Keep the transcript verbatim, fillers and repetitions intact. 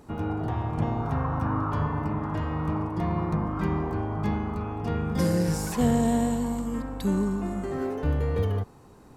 Deserto